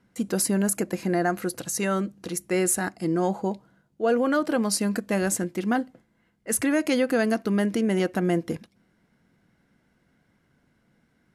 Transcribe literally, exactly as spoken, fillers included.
situaciones que te generan frustración, tristeza, enojo o alguna otra emoción que te haga sentir mal. Escribe aquello que venga a tu mente inmediatamente.